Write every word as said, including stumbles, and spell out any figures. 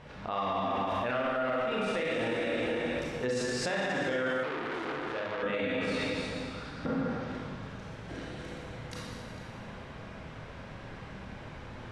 Um, and our, our theme statement is sent to bear fruit that remains.